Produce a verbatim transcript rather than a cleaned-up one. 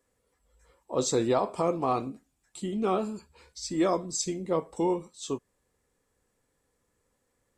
Außer Japan waren China, Siam, Singapur sowie